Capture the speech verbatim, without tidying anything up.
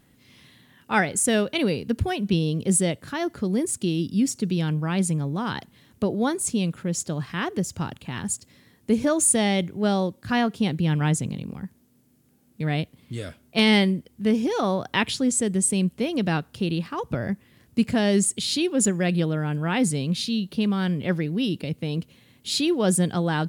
All right, so anyway, the point being is that Kyle Kulinski used to be on Rising a lot, but once he and Crystal had this podcast, The Hill said, well, Kyle can't be on Rising anymore. You're right? Yeah. And The Hill actually said the same thing about Katie Halper because she was a regular on Rising. She came on every week, I think. She wasn't allowed